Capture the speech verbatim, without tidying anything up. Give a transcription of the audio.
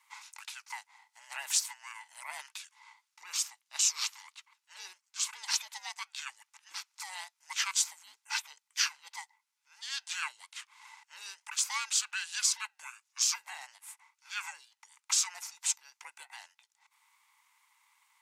какие-то нравственные рамки, просто осуждать. Но действительно что-то надо делать, потому что начать с того, что чего-то не делать. Ну, представим себе, если бы Зюганов не вел бы ксенофобскую пропаганду.